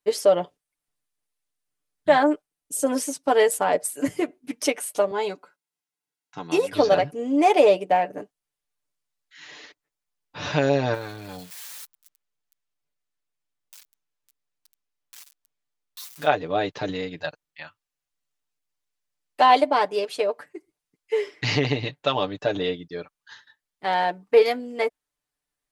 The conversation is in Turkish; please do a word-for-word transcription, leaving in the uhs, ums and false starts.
Bir soru. Şu Hı. an sınırsız paraya sahipsin. Bütçe kısıtlaman yok. Tamam, İlk güzel. olarak nereye giderdin? He. Galiba İtalya'ya giderdim ya. Galiba diye bir şey yok. Tamam, İtalya'ya gidiyorum. Ee, benim net